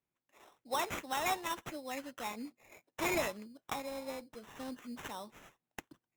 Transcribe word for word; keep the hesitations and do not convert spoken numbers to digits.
Once well enough to work again, Dylan edited the film himself.